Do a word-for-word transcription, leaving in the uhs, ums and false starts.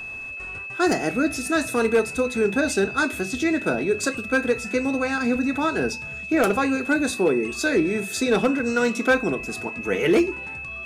Hi there, Edwards. It's nice to finally be able to talk to you in person. I'm Professor Juniper. You accepted the Pokedex and came all the way out here with your partners. Here, I'll evaluate progress for you. So, you've seen one hundred ninety Pokemon up to this point. Really?